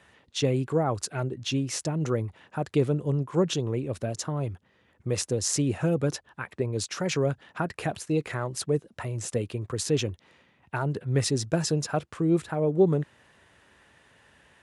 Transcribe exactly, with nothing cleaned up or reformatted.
J. Grout and G. Standring had given ungrudgingly of their time. Mister C. Herbert, acting as treasurer, had kept the accounts with painstaking precision, and Missus Besant had proved how a woman